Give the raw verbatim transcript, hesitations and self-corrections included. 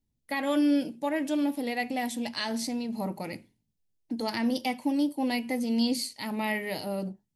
কারণ পরের জন্য ফেলে রাখলে আসলে আলসেমি ভর করে। তো আমি এখনই কোনো একটা জিনিস আমার